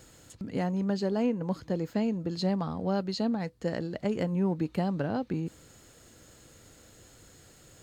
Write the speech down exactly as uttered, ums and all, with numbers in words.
يعني مجالين مختلفين بالجامعة وبجامعة ال إيه إن يو بكامبرا